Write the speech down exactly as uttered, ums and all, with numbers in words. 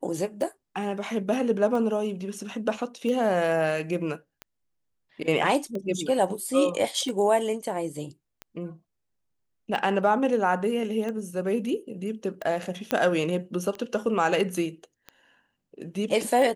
وزبده. انا بحبها اللي بلبن رايب دي، بس بحب احط فيها جبنه، يعني عادي احشي مش جبنه. مشكله، بصي اه. احشي جواها اللي انت عايزاه. مم. لا انا بعمل العاديه اللي هي بالزبادي دي، بتبقى خفيفه قوي، يعني هي بالظبط بتاخد معلقه زيت. دي ايه بتبقى الفرق